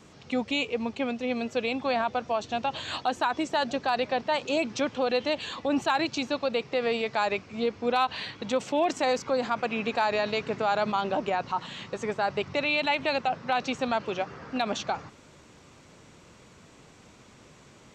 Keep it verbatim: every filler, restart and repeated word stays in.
क्योंकि मुख्यमंत्री हेमंत सोरेन को यहाँ पर पहुँचना था और साथ ही साथ जो कार्यकर्ता एकजुट हो रहे थे उन सारी चीज़ों को देखते हुए ये कार्य ये पूरा जो फोर्स है उसको यहाँ पर ईडी कार्यालय के द्वारा मांगा गया था। इसके साथ देखते रहिए लाइव लगातार। रांची से मैं पूजा, नमस्कार।